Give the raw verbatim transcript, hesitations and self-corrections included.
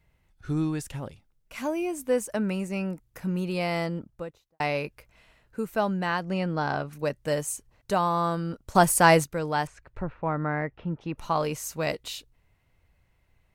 Who is Kelly? Kelly is this amazing comedian, butch dyke, who fell madly in love with this dom plus-size burlesque performer, Kinky Polly Switch.